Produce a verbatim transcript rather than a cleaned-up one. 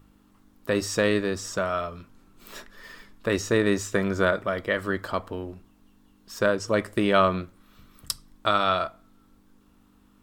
they say this, um, they say these things that like every couple says, like the, um, uh,